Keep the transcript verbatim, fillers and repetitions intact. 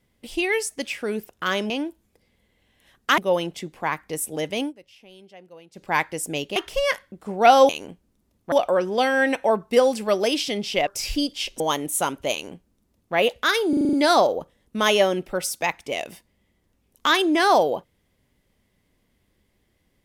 Here's the truth I'm in. I'm going to practice living, the change I'm going to practice making. I can't grow or learn or build relationship, teach one something, right? I know my own perspective. I know